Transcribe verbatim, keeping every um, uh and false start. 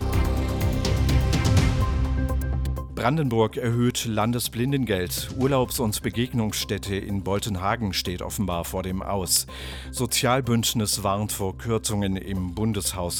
Brandenburg erhöht Landesblindengeld. Urlaubs- und Begegnungsstätte in Boltenhagen steht offenbar vor dem Aus. Sozialbündnis warnt vor Kürzungen im Bundeshaushalt.